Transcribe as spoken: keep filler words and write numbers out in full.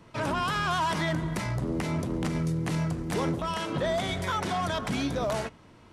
One fine day I'm gonna be gone.